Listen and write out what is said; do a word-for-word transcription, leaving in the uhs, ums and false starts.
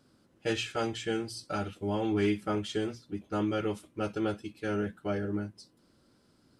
Hash functions are one-way functions with number of mathematical requirements.